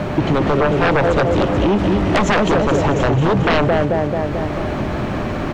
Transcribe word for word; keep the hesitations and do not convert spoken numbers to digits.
Ügynöködött felvett vették ki ezerkilencszázhetvenhétben